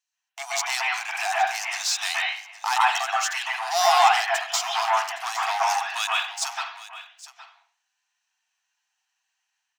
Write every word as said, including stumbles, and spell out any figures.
He was downloaded that into state. I didn't understand why I took so long to play all those buttons.